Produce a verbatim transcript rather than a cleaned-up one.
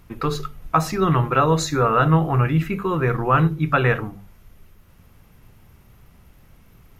ha sido nombrado ciudadano honorífico de Ruan y Palermo.